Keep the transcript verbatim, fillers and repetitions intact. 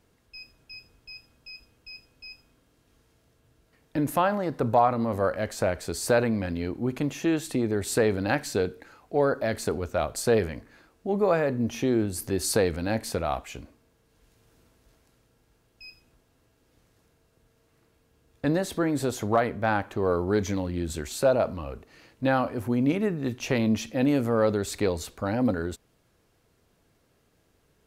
And finally, at the bottom of our X-axis setting menu, we can choose to either save and exit or exit without saving. We'll go ahead and choose the save and exit option. And this brings us right back to our original user setup mode. Now, if we needed to change any of our other skills parameters,